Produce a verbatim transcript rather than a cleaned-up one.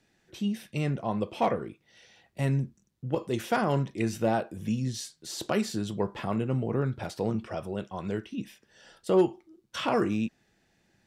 teeth and on the pottery. And what they found is that these spices were pounded in mortar and pestle and prevalent on their teeth. So curry